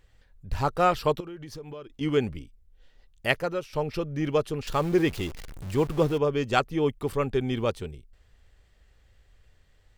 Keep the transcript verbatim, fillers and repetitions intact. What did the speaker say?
ঢাকা, সতেরোই December UNB. একাদশ সংসদ নির্বাচন সামনে রেখে জোটগতভাবে জাতীয় ঐক্যফ্রন্টের নির্বাচনী